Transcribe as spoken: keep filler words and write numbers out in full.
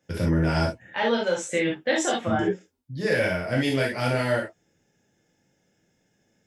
with them or not. I love those too. They're so fun. Yeah, I mean, like on our